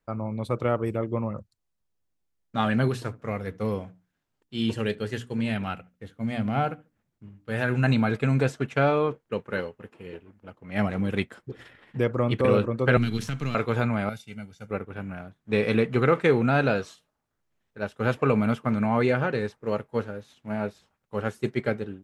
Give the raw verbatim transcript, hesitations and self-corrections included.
O sea, no, no se atreve a pedir algo nuevo. No, a mí me gusta probar de todo. Y sobre todo si es comida de mar. Si es comida de mar, puede ser algún animal que nunca he escuchado, lo pruebo, porque la comida de mar es muy rica. De Y pronto, de pero, pronto, pero me gusta probar cosas nuevas, sí, me gusta probar cosas nuevas. De, el- yo creo que una de las, de las cosas, por lo menos cuando uno va a viajar, es probar cosas nuevas, cosas típicas del,